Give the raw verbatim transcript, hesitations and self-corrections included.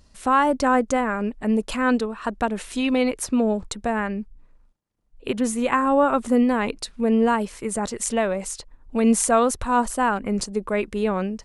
Fire died down, and the candle had but a few minutes more to burn. It was the hour of the night when life is at its lowest, when souls pass out into the great beyond.